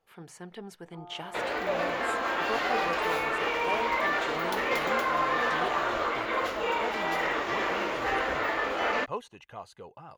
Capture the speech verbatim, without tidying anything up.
from symptoms within just two minutes. Book your virtual visit today at join. Postage costs go up.